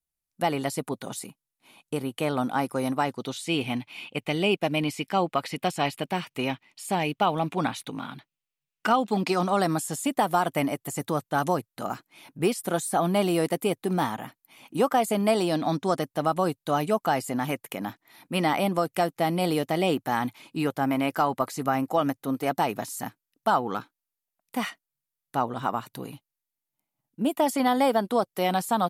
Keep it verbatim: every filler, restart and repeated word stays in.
Välillä se putosi. Eri kellonaikojen vaikutus siihen, että leipä menisi kaupaksi tasaista tahtia, sai Paulan punastumaan. Kaupunki on olemassa sitä varten, että se tuottaa voittoa. Bistrossa on neliöitä tietty määrä. Jokaisen neliön on tuotettava voittoa jokaisena hetkenä. Minä en voi käyttää neliötä leipään, jota menee kaupaksi vain kolme tuntia päivässä. Paula. Täh? Paula havahtui. Mitä sinä leivän tuottajana sanot